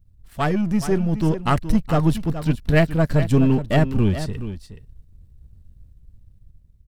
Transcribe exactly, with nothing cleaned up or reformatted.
File দিসের মতো আর্থিক কাগজপত্রের ট্র্যাক রাখার জন্য অ্যাপ রয়েছে।